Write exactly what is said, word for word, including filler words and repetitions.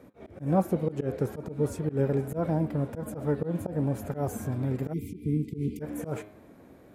Nel nostro progetto è stato possibile realizzare anche una terza frequenza che mostrasse nel grafico intimi terza